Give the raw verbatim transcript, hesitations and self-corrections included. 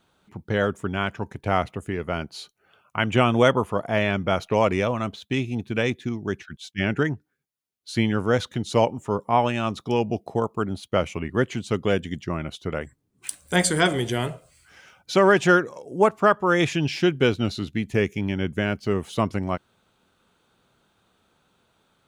prepared for natural catastrophe events. I'm John Weber for A M Best Audio, and I'm speaking today to Richard Standring, Senior Risk Consultant for Allianz Global Corporate and Specialty. Richard, so glad you could join us today. Thanks for having me, John. So, Richard, what preparations should businesses be taking in advance of something like